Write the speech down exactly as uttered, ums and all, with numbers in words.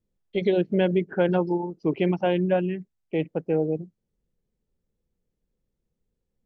ठीक है, तो इसमें अभी खाना वो सूखे मसाले नहीं डालने, तेज पत्ते वगैरह।